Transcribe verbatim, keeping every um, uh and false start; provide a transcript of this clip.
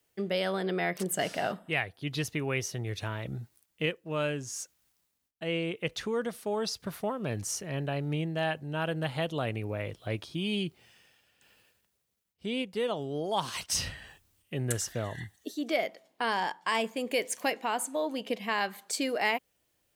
Bale in American Psycho. Yeah, you'd just be wasting your time. It was a, a tour de force performance, and I mean that not in the headlining way. Like, he he did a lot in this film. He did. Uh, I think it's quite possible we could have two acts